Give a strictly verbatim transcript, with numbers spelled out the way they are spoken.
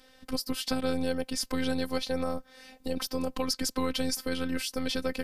po prostu szczere, nie wiem, jakieś spojrzenie właśnie na, nie wiem, czy to na polskie społeczeństwo, jeżeli już chcemy się tak jak